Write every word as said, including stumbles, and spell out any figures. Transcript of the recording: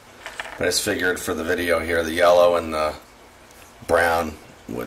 I just figured for the video here, the yellow and the brown would